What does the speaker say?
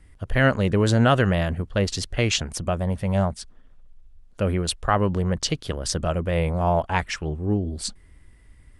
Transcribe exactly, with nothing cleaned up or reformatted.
Apparently, there was another man who placed his patients above anything else, though he was probably meticulous about obeying all actual rules.